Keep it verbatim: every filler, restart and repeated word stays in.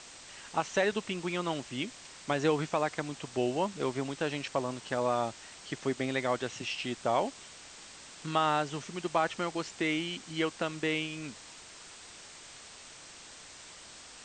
A série do Pinguim eu não vi, mas eu ouvi falar que é muito boa. Eu ouvi muita gente falando que ela que foi bem legal de assistir e tal. Mas o filme do Batman eu gostei e eu também